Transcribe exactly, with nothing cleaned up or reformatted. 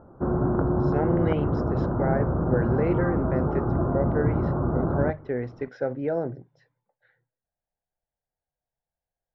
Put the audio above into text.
Some names described were later invented to properties or characteristics of the element.